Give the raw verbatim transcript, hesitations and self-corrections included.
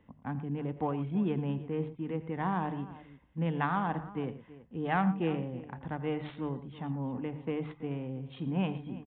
anche nelle poesie, nei testi letterari, nell'arte e anche attraverso, diciamo, le feste cinesi.